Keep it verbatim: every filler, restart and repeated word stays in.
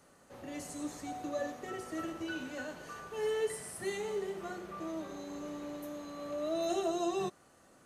Resucitó al tercer día, se levantó.